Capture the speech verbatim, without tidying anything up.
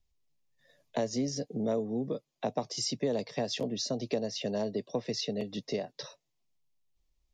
Aziz Mahoub a participé à la création du Syndicat national des professionnels du théâtre.